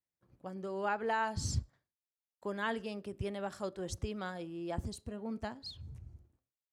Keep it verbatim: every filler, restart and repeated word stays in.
Cuando hablas con alguien que tiene baja autoestima y haces preguntas,